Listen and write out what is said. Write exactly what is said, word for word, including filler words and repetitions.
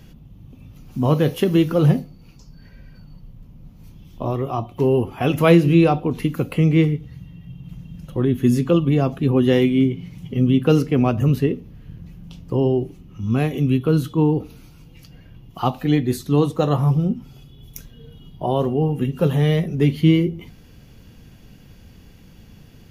बहुत अच्छे व्हीकल हैं और आपको हेल्थ वाइज भी आपको ठीक रखेंगे, थोड़ी फिजिकल भी आपकी हो जाएगी इन व्हीकल्स के माध्यम से। तो मैं इन व्हीकल्स को आपके लिए डिस्क्लोज़ कर रहा हूं और वो व्हीकल हैं, देखिए